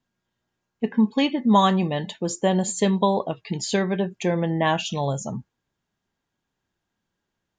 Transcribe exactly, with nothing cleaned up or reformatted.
The completed monument was then a symbol of conservative German nationalism.